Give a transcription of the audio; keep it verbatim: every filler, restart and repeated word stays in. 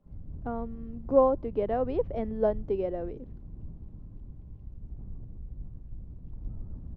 um grow together with and learn together with.